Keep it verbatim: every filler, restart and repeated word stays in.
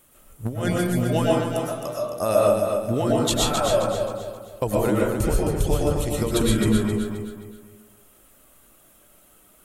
One, one, uh, one child of whatever point can go to the